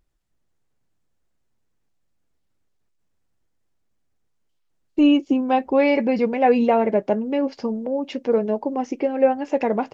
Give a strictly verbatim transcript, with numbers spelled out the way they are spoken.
Sí, sí, me acuerdo, yo me la vi, la verdad también me gustó mucho, pero no, como así que no le van a sacar más